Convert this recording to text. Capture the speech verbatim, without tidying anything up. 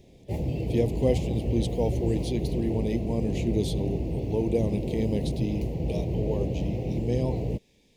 If you have questions, please call four eight six, three one eight one or shoot us a, a lowdown at K M X T dot org email.